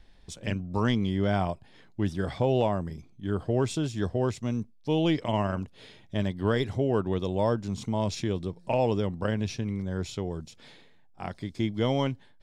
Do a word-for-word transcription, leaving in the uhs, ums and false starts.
and bring you out with your whole army, your horses, your horsemen, fully armed, and a great horde with the large and small shields of all of them brandishing their swords. I could keep going.